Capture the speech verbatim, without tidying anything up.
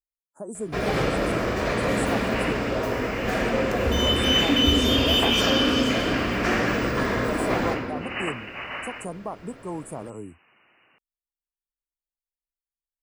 Hãy dừng lại. Bạn đã mất tiền, chắc chắn bạn biết câu trả lời.